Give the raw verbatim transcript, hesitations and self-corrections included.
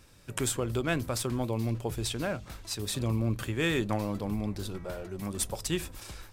Que soit le domaine, pas seulement dans le monde professionnel, c'est aussi dans le monde privé et dans, dans le monde, bah, le monde sportif.